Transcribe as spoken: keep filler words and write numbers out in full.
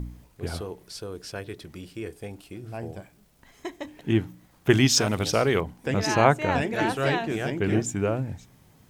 We're yeah. so so excited to be here. Thank you. Like that. Y feliz aniversario. Thank you. Gracias, gracias. Thank you. Felicidades.